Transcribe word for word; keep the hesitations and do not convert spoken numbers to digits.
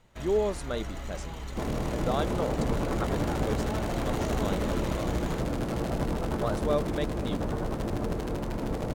Yours may be pleasant, and I'm not in the habit of wasting much time over. Might as well be making new.